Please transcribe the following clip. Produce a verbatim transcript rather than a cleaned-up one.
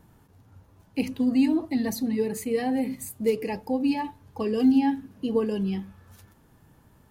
Estudió en las universidades de Cracovia, Colonia y Bolonia.